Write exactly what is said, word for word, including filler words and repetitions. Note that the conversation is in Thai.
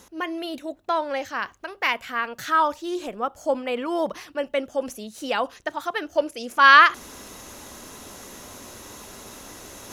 มันมีทุกตรงเลยค่ะตั้งแต่ทางเข้าที่เห็นว่าพรมในรูปมันเป็นพรมสีเขียวแต่พอเขาเป็นพรมสีฟ้า